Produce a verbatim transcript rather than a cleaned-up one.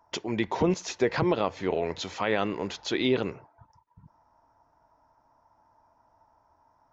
um die Kunst der Kameraführung zu feiern und zu ehren.